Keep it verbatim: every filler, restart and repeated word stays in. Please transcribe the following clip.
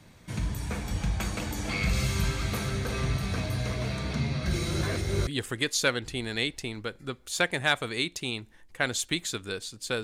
You forget seventeen and eighteen, but the second half of eighteen kind of speaks of this. It says,